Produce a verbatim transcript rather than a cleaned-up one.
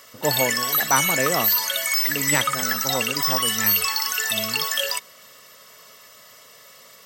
Con hồn nó cũng đã bám vào đấy rồi, mình nhặt là, là con hồn nó đi theo về nhà. Đấy.